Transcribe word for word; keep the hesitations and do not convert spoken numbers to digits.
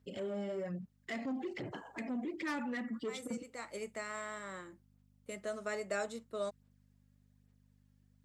é, é, complicado, é complicado, né? Porque, Mas tipo, ele tá, ele tá tentando validar o diploma